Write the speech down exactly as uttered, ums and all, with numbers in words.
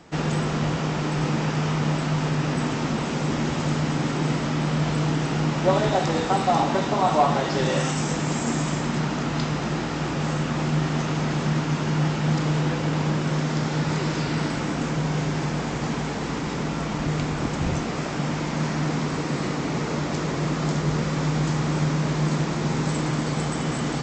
両面立ちでさんばんお客様ご案内中です。